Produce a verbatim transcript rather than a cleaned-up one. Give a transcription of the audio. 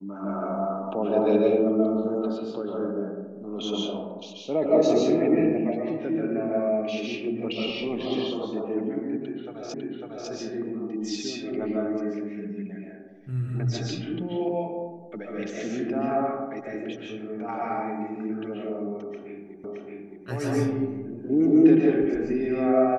ma può vedere una si poi vede, non lo so. Però è che sicuramente la partita della Scipio di Barcellona ci sono determinate tutta una serie di condizioni incredibili. Innanzitutto, vabbè, è finita ai tempi supplementari di due a novanta. Poi l'Inter vedeva